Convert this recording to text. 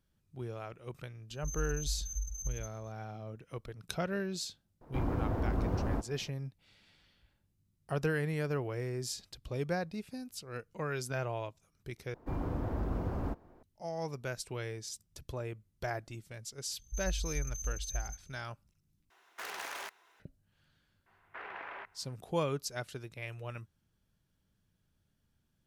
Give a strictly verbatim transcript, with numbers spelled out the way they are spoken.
We allowed open jumpers. We allowed open cutters. We were not back in transition. Are there any other ways to play bad defense, or or is that all of them? Because all the best ways to play bad defense, especially in the first half. Now, some quotes after the game. One